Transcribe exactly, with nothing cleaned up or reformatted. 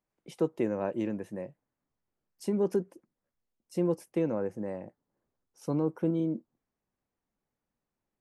人っていうのがいるんですね。沈没、沈没っていうのはですね、その国